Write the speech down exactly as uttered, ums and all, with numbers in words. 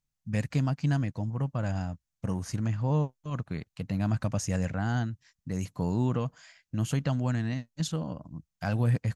ver qué máquina me compro para producir mejor, que, que tenga más capacidad de RAM, de disco duro. No soy tan bueno en eso, algo he, he